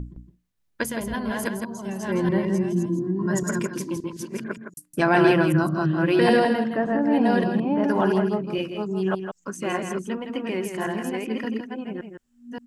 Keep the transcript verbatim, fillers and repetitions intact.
Pues se vendan más, se, se venden más porque pues, ya valieron, ¿no? Honor y pero en el caso de, de Duolingo, que, o sea, simplemente que descargas